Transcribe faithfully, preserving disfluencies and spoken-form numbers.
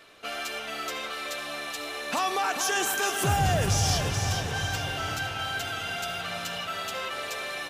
How much is the fish?